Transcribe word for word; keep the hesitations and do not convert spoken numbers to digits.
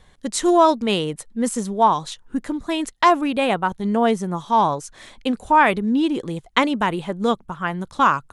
The two old maids, Missus Walsh, who complained every day about the noise in the halls, inquired immediately if anybody had looked behind the clock.